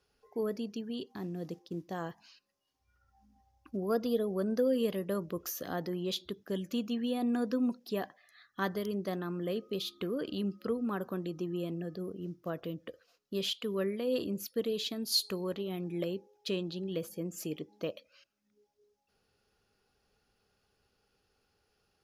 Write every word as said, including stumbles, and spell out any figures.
ಓದಿದ್ದೀವಿ ಅನ್ನೋದಕ್ಕಿಂತ ಓದಿರೋ ಒಂದೋ ಎರಡೋ ಬುಕ್ಸ್ ಅದು ಎಷ್ಟು ಕಲ್ತಿದ್ದೀವಿ ಅನ್ನೋದು ಮುಖ್ಯ. ಆದ್ದರಿಂದ ನಮ್ಮ ಲೈಫ್ ಎಷ್ಟು ಇಂಪ್ರೂವ್ ಮಾಡ್ಕೊಂಡಿದ್ದೀವಿ ಅನ್ನೋದು ಇಂಪಾರ್ಟೆಂಟು. ಎಷ್ಟು ಒಳ್ಳೆಯ inspiration story and life changing lessons ಇರುತ್ತೆ.